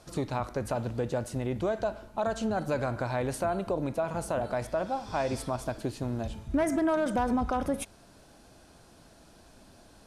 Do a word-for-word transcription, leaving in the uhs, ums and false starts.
Ցույց հաղթեց ադրբեջանցիների դուետը, առաջին արձագանքը Հայ լսարանի կողմից առհասարակ այս տարվա հայերիս մասնակցություններ։ Մեզ բնորոշ բազմակարծություն